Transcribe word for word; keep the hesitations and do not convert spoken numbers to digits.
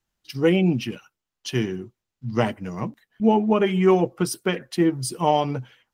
stranger to Ragnarok. What, what are your perspectives on